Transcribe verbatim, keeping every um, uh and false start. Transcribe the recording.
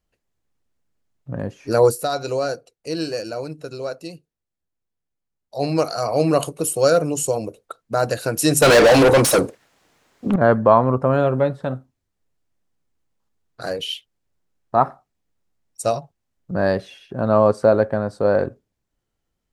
ماشي. لو الساعة دلوقتي ال... لو انت دلوقتي عمر عمر اخوك الصغير نص عمرك، بعد خمسين سنة يبقى عمره كام سنة؟ هيبقى عمره ثمانية وأربعين سنة. عايش. صح. صح. ماشي، انا هسألك انا سؤال.